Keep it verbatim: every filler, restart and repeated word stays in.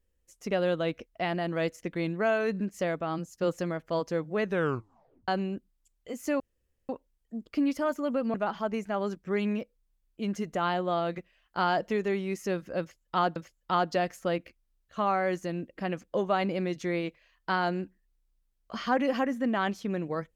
together like N N writes The Green Road and Sarah Baum's Phil Simmer Falter Wither. Um, so can you tell us a little bit more about how these novels bring into dialogue uh, through their use of, of odd of objects like cars and kind of ovine imagery? Um, how do how does the non-human work